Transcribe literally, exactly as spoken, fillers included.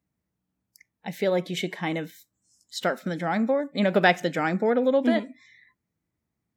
I feel like you should kind of start from the drawing board, you know, go back to the drawing board a little bit. Mm-hmm.